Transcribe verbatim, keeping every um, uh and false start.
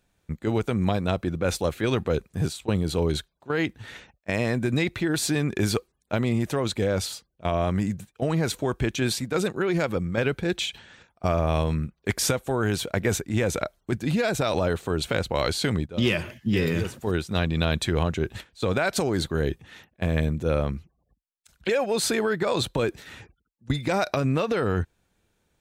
good with him. Might not be the best left fielder, but his swing is always great. And Nate Pearson is, I mean, he throws gas. Um, he only has four pitches. He doesn't really have a meta pitch, um, except for his, I guess he has, he has outlier for his fastball. I assume he does. Yeah. Yeah. He does for his ninety-nine, two hundred. So that's always great. And, um, yeah, we'll see where it goes. But we got another